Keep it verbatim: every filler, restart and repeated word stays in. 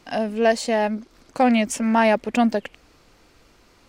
w lesie koniec maja, początek